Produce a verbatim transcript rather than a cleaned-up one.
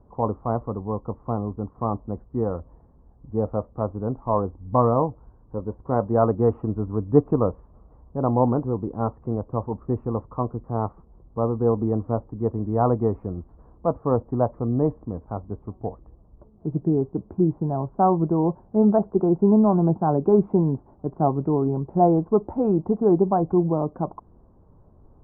qualify for the World Cup finals in France next year. J F F President Horace Burrell have described the allegations as ridiculous. In a moment, we'll be asking a top official of CONCACAF whether they'll be investigating the allegations. But first, Electra Naismith has this report. It appears that police in El Salvador are investigating anonymous allegations that Salvadorian players were paid to throw the vital World Cup